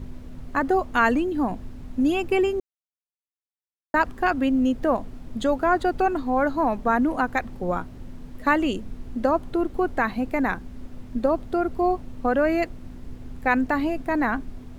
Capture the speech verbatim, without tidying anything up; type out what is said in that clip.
ᱟᱫᱚ ᱟᱹᱞᱤᱧ ᱦᱚᱸ ᱱᱤᱭᱟᱹ ᱜᱮᱞᱤᱧ ᱥᱟᱵ ᱠᱟᱜ ᱵᱤᱱ ᱱᱤᱛᱳᱜ ᱡᱚᱜᱟᱣ ᱡᱚᱛᱚᱱ ᱦᱚᱲ ᱦᱚᱸ ᱵᱟᱹᱱᱩᱜ ᱟᱠᱟᱫ ᱠᱚᱣᱟ, ᱠᱷᱟᱹᱞᱤ ᱫᱚᱯᱛᱚᱨ ᱠᱚ ᱛᱟᱦᱮᱸ ᱠᱟᱱᱟ, ᱫᱚᱯᱛᱚᱨ ᱠᱚ ᱦᱚᱨᱦᱚᱭᱮᱫ ᱠᱟᱱ ᱛᱟᱦᱮᱸ ᱠᱟᱱᱟ᱾